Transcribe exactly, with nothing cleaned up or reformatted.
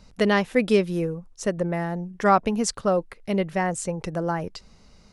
"Then I forgive you," said the man, dropping his cloak and advancing to the light.